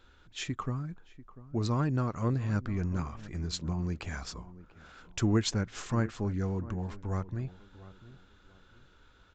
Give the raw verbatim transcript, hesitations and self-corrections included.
she cried. Was I not unhappy enough in this lonely castle, to which that frightful yellow dwarf brought me?